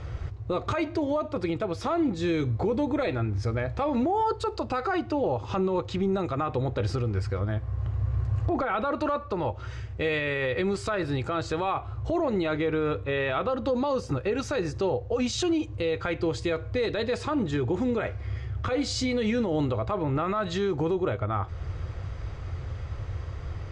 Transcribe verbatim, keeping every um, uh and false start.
解凍終わった時に多分さんじゅうごどぐらいなんですよね。多分もうちょっと高いと反応が機敏なんかなと思ったりするんですけどね。今回アダルトラットの、えー、エム サイズに関してはホロンにあげる、えー、アダルトマウスの エル サイズと一緒に、えー、解凍してやってだいたいさんじゅうごふんぐらい、開始の湯の温度が多分ななじゅうごどぐらいかな。